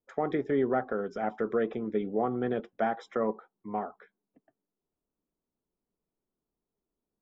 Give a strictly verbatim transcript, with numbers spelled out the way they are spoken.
twenty-three records after breaking the one-minute backstroke mark.